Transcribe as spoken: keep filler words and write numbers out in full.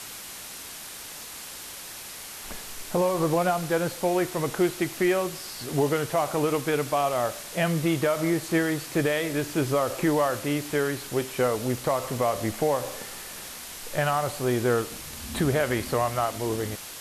Hello everyone, I'm Dennis Foley from Acoustic Fields. We're going to talk a little bit about our M D W series today. This is our Q R D series, which uh, we've talked about before. And honestly, they're too heavy, so I'm not moving it.